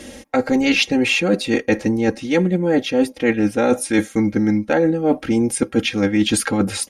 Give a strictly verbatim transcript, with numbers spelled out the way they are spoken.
А конечном счете это неотъемлемая часть реализации фундаментального принципа человеческого достоинства.